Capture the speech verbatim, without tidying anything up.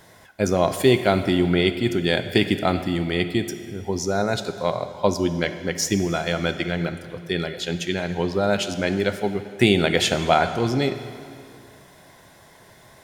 Ez a fake until you make it, ugye fake it until you make it hozzáállás, tehát a hazudj meg, meg szimulálja, ameddig meg nem tudod ténylegesen csinálni hozzáállás, ez mennyire fog ténylegesen változni.